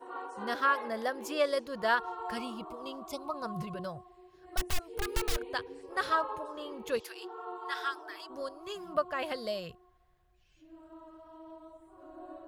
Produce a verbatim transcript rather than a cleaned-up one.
ꯅꯍꯥꯛꯅ ꯂꯝꯖꯦꯜ ꯑꯗꯨꯗ ꯀꯔꯤꯒꯤ ꯄꯨꯛꯅꯤꯡ ꯆꯪꯕ ꯉꯝꯗ꯭ꯔꯤꯕꯅꯣ? ꯃꯇꯝ ꯄꯨꯝꯅꯃꯛꯇ ꯅꯍꯥꯛ ꯄꯨꯛꯅꯤꯡ ꯆꯣꯏꯊꯣꯛꯏ꯫ ꯅꯍꯥꯛꯅ ꯑꯩꯕꯨ ꯅꯤꯡꯕ ꯀꯥꯏꯍꯜꯂꯦ꯫